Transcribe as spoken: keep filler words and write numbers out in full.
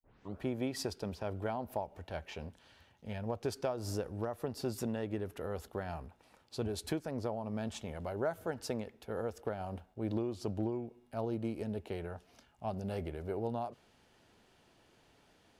P V systems have ground fault protection, and what this does is it references the negative to earth ground. So there's two things I want to mention here. By referencing it to earth ground, we lose the blue L E D indicator on the negative. It will not